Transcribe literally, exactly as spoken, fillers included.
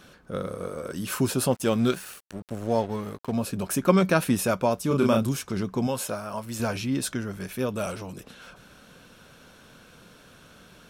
Euh, il faut se sentir neuf pour pouvoir euh, commencer. Donc, c'est comme un café. C'est à partir de ma douche que je commence à envisager ce que je vais faire dans la journée.